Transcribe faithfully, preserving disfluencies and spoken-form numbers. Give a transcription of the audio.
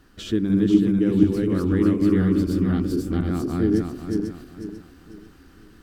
And this should go into our ratings, hearings, and synopsis.